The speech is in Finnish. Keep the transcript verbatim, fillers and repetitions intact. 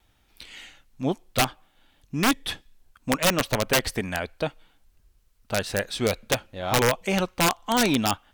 Mutta nyt mun ennustava tekstinnäyttö, tai se syöttö, Jaa. haluaa ehdottaa aina